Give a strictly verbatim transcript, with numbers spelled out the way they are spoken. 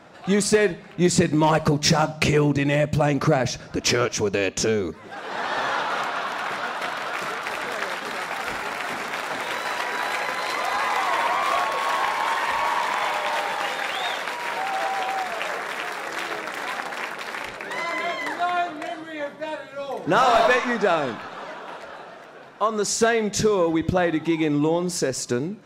You said, you said Michael Chugg killed in airplane crash. The church were there too. No, I bet you don't. On the same tour, we played a gig in Launceston.